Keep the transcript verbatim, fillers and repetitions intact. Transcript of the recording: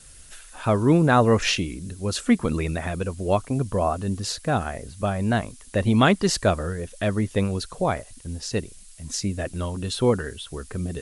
Harun al-Rashid was frequently in the habit of walking abroad in disguise by night, that he might discover if everything was quiet in the city and see that no disorders were committed.